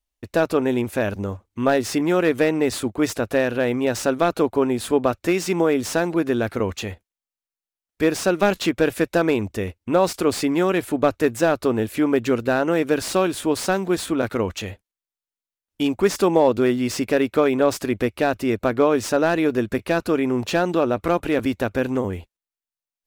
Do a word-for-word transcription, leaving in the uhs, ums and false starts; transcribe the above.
gettato nell'inferno, ma il Signore venne su questa terra e mi ha salvato con il suo battesimo e il sangue della croce. Per salvarci perfettamente, nostro Signore fu battezzato nel fiume Giordano e versò il suo sangue sulla croce. In questo modo egli si caricò i nostri peccati e pagò il salario del peccato rinunciando alla propria vita per noi.